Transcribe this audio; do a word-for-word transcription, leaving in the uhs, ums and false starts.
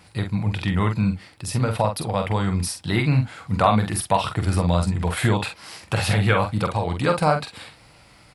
eben unter die Noten des Himmelfahrtsoratoriums legen. Und damit ist Bach gewissermaßen überführt, dass er hier wieder parodiert hat.